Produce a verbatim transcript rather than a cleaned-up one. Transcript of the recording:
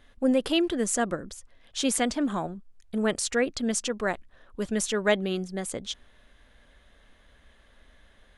When they came to the suburbs, she sent him home and went straight to Mister Brett with Mister Redmain's message.